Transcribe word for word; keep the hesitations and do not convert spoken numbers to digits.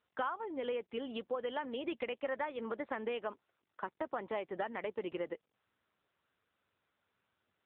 காவல் நிலையத்தில் இப்போதெல்லாம் நீதி கிடைக்கிறதா என்பது சந்தேகம். கட்ட பஞ்சாயத்து தான் நடைபெறுகிறது.